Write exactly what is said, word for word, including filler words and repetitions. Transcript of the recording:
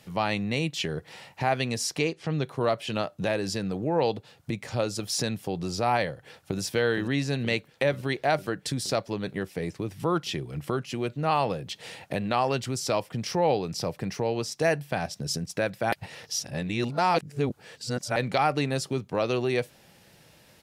divine nature, having escaped from the corruption that is in the world because of sinful desire. For this very reason, make every effort to supplement your faith with virtue, and virtue with knowledge, and knowledge with self-control, and self-control with steadfastness, and steadfastness and godliness with brotherly affection,